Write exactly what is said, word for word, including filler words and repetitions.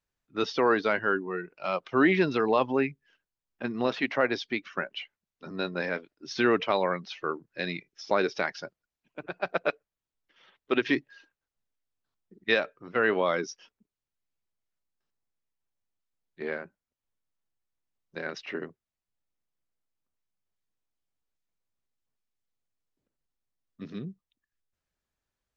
the stories I heard were uh, Parisians are lovely unless you try to speak French, and then they have zero tolerance for any slightest accent. But if you, yeah, very wise. Yeah, yeah, that's true. Hmm.